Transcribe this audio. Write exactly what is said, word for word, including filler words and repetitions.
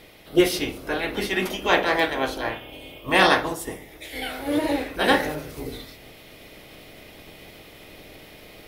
বেশি তাহলে খুশিরে কি কয় টাকা নেই বাসায় মেলা কমছে